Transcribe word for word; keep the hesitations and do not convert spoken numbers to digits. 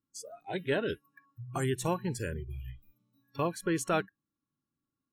So I get it. Are you talking to anybody? Talkspace dot com